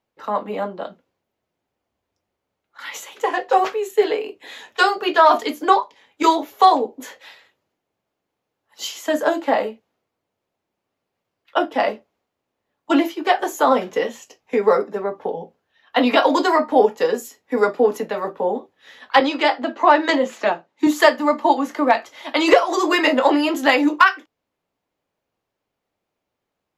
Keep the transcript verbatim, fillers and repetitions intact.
can't be undone. I say to her, don't be silly, don't be daft, it's not your fault. She says, okay, okay, well, if you get the scientist who wrote the report, and you get all the reporters who reported the report, and you get the Prime Minister who said the report was correct, and you get all the women on the internet who act